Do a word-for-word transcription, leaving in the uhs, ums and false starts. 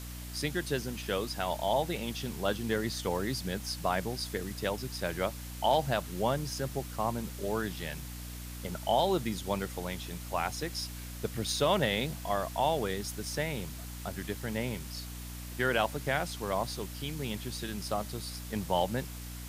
Syncretism shows how all the ancient legendary stories, myths, Bibles, fairy tales, et cetera all have one simple common origin. In all of these wonderful ancient classics, the personae are always the same, under different names. Here at AlphaCast, we're also keenly interested in Santos' involvement